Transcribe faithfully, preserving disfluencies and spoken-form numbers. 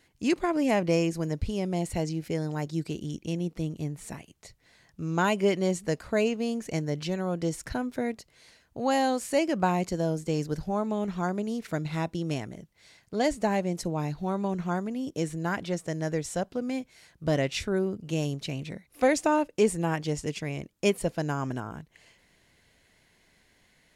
You probably have days when the P M S has you feeling like you could eat anything in sight. My goodness, the cravings and the general discomfort. Well, say goodbye to those days with Hormone Harmony from Happy Mammoth. Let's dive into why Hormone Harmony is not just another supplement, but a true game changer. First off, it's not just a trend, it's a phenomenon.